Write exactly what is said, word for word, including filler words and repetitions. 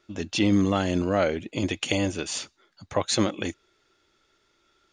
the Jim Lane Road into Kansas, approximately